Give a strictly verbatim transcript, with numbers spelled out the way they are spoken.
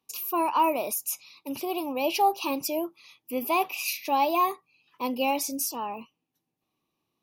for artists, including Rachel Cantu, Vivek Shraya, and Garrison Starr.